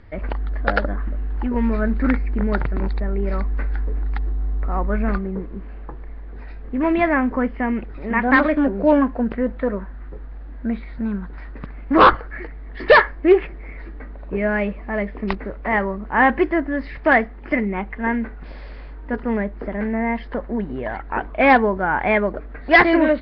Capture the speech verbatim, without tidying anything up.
sada. Imamo avanturski mod sam instalirao. Kao obožavam i... Imam jedan koji sam na tabletu... Danas smo cool na kompjuteru. Misli snimat. Šta? Joj, Alex sam mi to... Evo, a pitate što je crn ekran. Totalno je crno nešto. Uja, evo ga, evo ga. Ja sam...